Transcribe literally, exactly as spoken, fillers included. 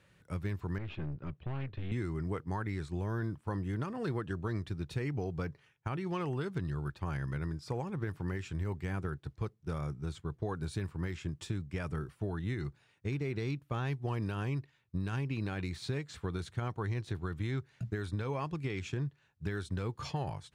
of information applied to you and what Marty has learned from you, not only what you're bringing to the table, but how do you want to live in your retirement? I mean, it's a lot of information he'll gather to put the, this report, this information together for you. eight eight eight, five one nine, nine zero nine six for this comprehensive review. There's no obligation. There's no cost.